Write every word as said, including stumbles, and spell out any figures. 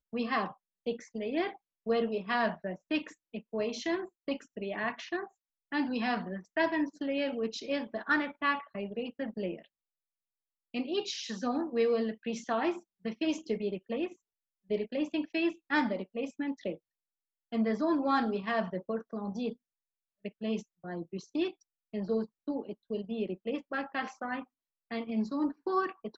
we have six layers where we have uh, six equations, six reactions, and we have the seventh layer, which is the unattacked hydrated layer. In each zone, we will precise the phase to be replaced, the replacing phase, and the replacement rate. In the zone one, we have the portlandite replaced by bucite. In zone two, it will be replaced by calcite. And in zone four, it